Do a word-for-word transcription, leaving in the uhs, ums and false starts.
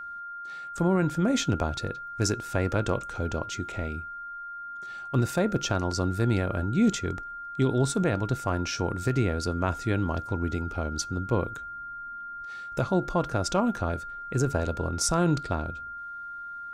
For more information about it, visit faber dot co dot U K. On the Faber channels on Vimeo and YouTube, you'll also be able to find short videos of Matthew and Michael reading poems from the book. The whole podcast archive is available on SoundCloud.